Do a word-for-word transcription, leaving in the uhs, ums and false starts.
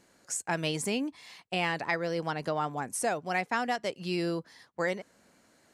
amazing, and I really want to go on one. So when I found out that you were in